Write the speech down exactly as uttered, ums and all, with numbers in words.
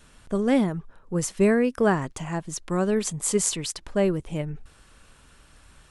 The lamb was very glad to have his brothers and sisters to play with him.